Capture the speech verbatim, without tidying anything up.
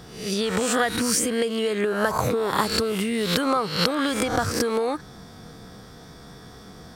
Et bonjour à tous, Emmanuel Macron attendu demain dans le département.